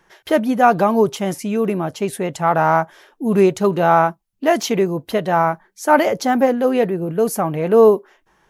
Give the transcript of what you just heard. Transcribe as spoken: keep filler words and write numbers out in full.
ဖြတ်ပြီးသားခေါင်းကိုခြံစီယိုးတွေမှာချိတ်ဆွဲထားတာဥတွေထုတ်တာလက်ချေတွေကိုဖျက်တာစတဲ့အချမ်းဖက်လုပ်ရက်တွေကိုလှုပ်ဆောင်တယ်လို့